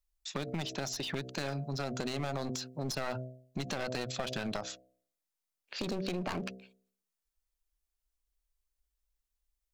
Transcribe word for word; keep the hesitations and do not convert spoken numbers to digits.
Es freut mich, dass ich heute unser Unternehmen und unser Mitarbeiter vorstellen darf. Vielen, vielen Dank.